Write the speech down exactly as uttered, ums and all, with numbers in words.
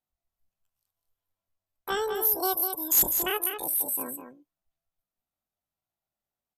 Тайны следствия, шестнадцатый сезон.